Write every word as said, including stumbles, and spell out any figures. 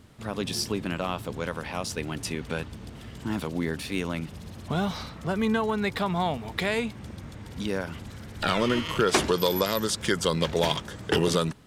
Probably just sleeping it off at whatever house they went to, but I have a weird feeling. Well, let me know when they come home, okay? Yeah. Alan and Chris were the loudest kids on the block. It was un-